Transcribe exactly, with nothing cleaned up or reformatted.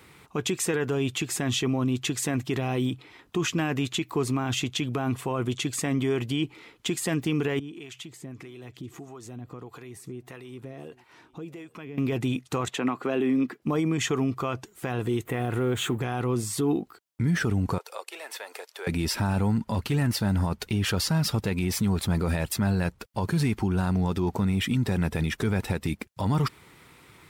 A csíkszeredai, csíkszentsimoni, csíkszentkirályi, tusnádi, csíkkozmási, csíkbánkfalvi, csíkszentgyörgyi, csíkszentimrei és csíkszentléleki fúvózenekarok részvételével. Ha idejük megengedi, tartsanak velünk, mai műsorunkat felvételről sugározzuk. Műsorunkat a kilencvenkettő egész három, a kilencvenhat és a száz hat egész nyolc megahertz mellett a középhullámú adókon és interneten is követhetik a Maros